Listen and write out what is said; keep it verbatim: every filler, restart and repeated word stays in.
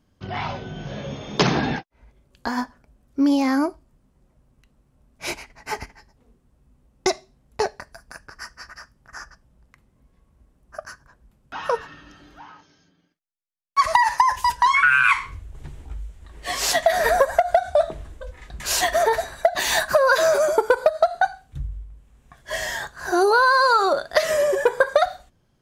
Uh, meow?